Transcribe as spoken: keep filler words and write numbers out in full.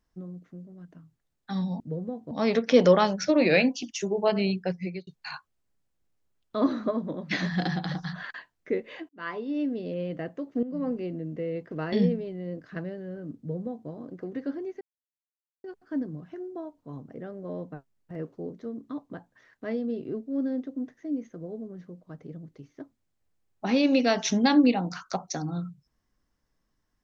너무 궁금하다. 어, 뭐 먹어? 어, 이렇게 너랑 서로 여행 팁 주고받으니까 되게 좋다. 그 마이애미에 나 또 궁금한 게 있는데 그 응. 마이애미는 가면은 뭐 먹어? 그러니까 우리가 흔히 생각하는 뭐 햄버거 막 이런 거 마- 말고 좀 어, 마, 마이애미 요거는 조금 특색이 있어. 먹어보면 좋을 것 같아. 이런 것도 있어? 마이애미가 중남미랑 가깝잖아.